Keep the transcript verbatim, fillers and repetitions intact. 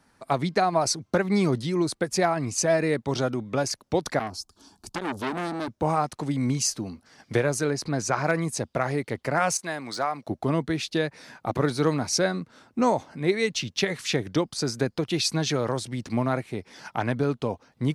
A vítám vás u prvního dílu speciální série pořadu Blesk Podcast, kterou věnujeme pohádkovým místům. Vyrazili jsme za hranice Prahy ke krásnému zámku Konopiště a proč zrovna sem? No, největší Čech všech dob se zde totiž snažil rozbít monarchii a nebyl to nikdo